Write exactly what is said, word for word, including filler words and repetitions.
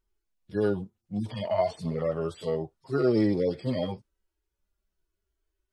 you're looking awesome, whatever. So clearly, like, you know,